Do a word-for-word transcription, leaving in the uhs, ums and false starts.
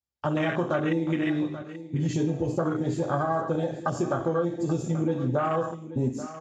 A ne jako tady, kdy vidíš jednu postavu, když si, aha, ten je asi takovej, co se s ním bude dít dál, nic.